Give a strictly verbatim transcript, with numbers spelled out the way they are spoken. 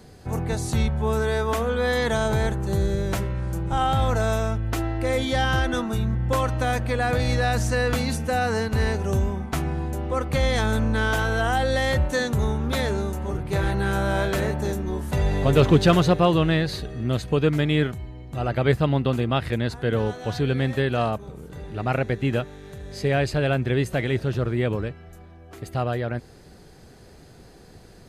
Porque así podré volver a verte. Ahora que ya no me importa que la vida se vista de negro. Porque a nada le tengo miedo, porque a nada le tengo fe. Cuando escuchamos a Pau Donés nos pueden venir a la cabeza un montón de imágenes, pero posiblemente la, la más repetida sea esa de la entrevista que le hizo Jordi Évole, que estaba ahí ahora en...